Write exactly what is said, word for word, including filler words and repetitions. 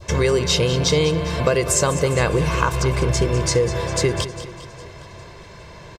really changing, but it's something that we have to continue to to